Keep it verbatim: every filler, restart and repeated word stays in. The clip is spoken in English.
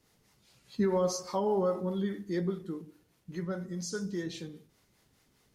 He was, however, only able to give an instantiation.